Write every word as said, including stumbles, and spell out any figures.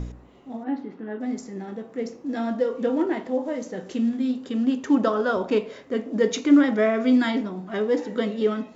or else is eleven is another place. Now the the one I told her is the Kim-Lee Kim-Lee two dollar. Okay, the the chicken rice very nice, no. I always go and eat one.